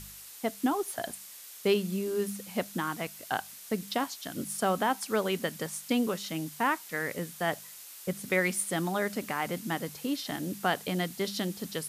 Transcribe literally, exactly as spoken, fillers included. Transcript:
hypnosis. They use hypnotic uh, suggestions. So that's really the distinguishing factor, is that it's very similar to guided meditation, but in addition to just